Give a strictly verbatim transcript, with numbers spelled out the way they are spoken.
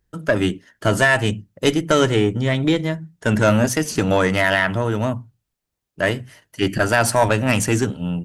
Tại vì thật ra thì editor thì như anh biết nhé, thường thường nó sẽ chỉ ngồi ở nhà làm thôi đúng không? Đấy, thì thật ra so với cái ngành xây dựng